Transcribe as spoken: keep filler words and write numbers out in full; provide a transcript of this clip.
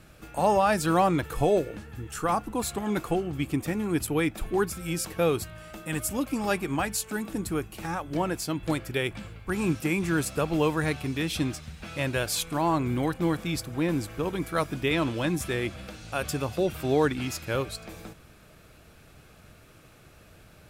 All eyes are on Nicole. Tropical Storm Nicole will be continuing its way towards the East Coast, and it's looking like it might strengthen to a Cat one at some point today, bringing dangerous double overhead conditions and uh, strong north-northeast winds building throughout the day on Wednesday uh, to the whole Florida East Coast.